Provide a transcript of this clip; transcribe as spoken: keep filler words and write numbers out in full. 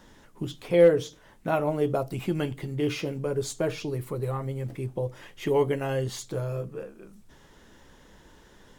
who cares not only about the human condition, but especially for the Armenian people. She organized uh,